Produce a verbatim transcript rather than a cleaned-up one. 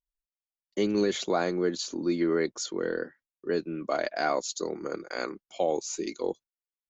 English-language lyrics were written by Al Stillman and Paul Siegel.